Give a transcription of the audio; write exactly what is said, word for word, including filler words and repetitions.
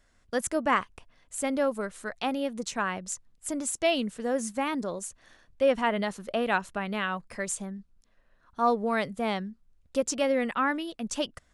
Let's go back. Send over for any of the tribes. Send to Spain for those Vandals. They have had enough of Adolf by now, curse him. I'll warrant them. Get together an army and take